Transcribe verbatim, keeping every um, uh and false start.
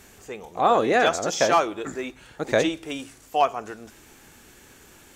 thing on the oh, yeah, just to okay. show that the, okay. the G P five hundred